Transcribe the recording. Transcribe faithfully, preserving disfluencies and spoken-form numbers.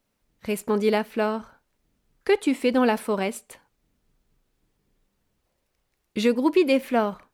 répondit la flore. Que tu fais dans la forest ? Je groupis des fleurs,